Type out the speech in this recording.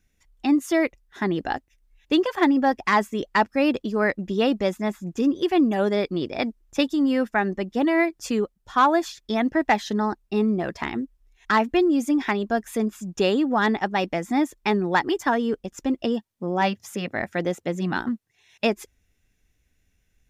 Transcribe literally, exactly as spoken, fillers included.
Insert HoneyBook. Think of HoneyBook as the upgrade your V A business didn't even know that it needed, taking you from beginner to polished and professional in no time. I've been using HoneyBook since day one of my business, and let me tell you, it's been a lifesaver for this busy mom. It's